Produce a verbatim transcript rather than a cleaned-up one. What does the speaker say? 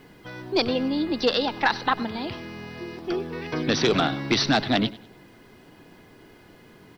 អ្នកនាងនេះនិយាយអីអាក្រក់ស្ដាប់ម្ល៉េះអ្នកសឿមកវាស្នាថ្ងៃនេះ